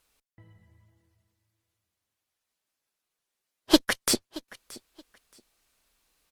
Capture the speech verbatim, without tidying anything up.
へくち、へくち、へくち。